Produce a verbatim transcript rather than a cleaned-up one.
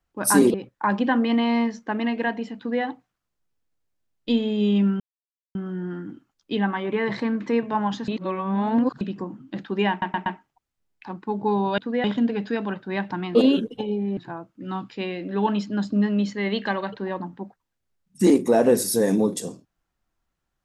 Pues sí. aquí, aquí también es, también es gratis estudiar y, y la mayoría de gente, vamos, es lo típico, estudiar. Tampoco estudiar, hay gente que estudia por estudiar también. Y eh, o sea, no es que luego ni, no, ni se dedica a lo que ha estudiado tampoco. Sí, claro, eso se ve mucho.